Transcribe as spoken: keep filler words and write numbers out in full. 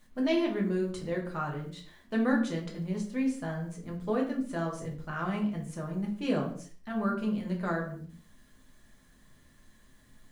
When they had removed to their cottage, the merchant and his three sons employed themselves in plowing and sowing the fields, and working in the garden.